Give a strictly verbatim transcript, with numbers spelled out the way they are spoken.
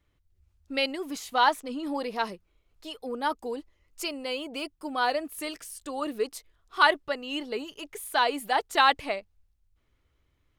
ਮੈਨੂੰ ਵਿਸ਼ਵਾਸ ਨਹੀਂ ਹੋ ਰਿਹਾ ਹੈ ਕੀ ਉਨ੍ਹਾਂ ਕੋਲ ਚੇਨੱਈ ਦੇ ਕੁਮਾਰਨ ਸਿਲਕਸ ਸਟੋਰ ਵਿੱਚ ਹਰ ਪਨੀਰ ਲਈ ਇੱਕ ਸਾਇਜ਼ ਦਾ ਚਾਰਟ ਹੈ।